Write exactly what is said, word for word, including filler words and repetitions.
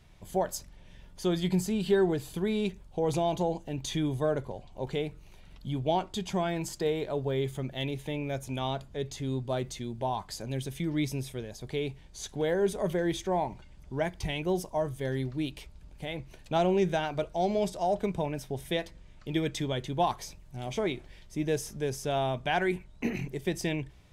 forts. So as you can see here with three horizontal and two vertical, okay? You want to try and stay away from anything that's not a two by two box. And there's a few reasons for this, okay? Squares are very strong. Rectangles are very weak, okay? Not only that, but almost all components will fit into a two by two box. And I'll show you. See this, this uh, battery? It fits in